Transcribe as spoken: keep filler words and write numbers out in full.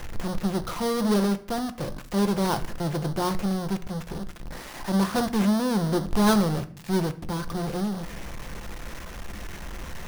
after the cold yellow sunset faded out over the darkening distances, and the hunter's moon looked down on it through the sparkling air.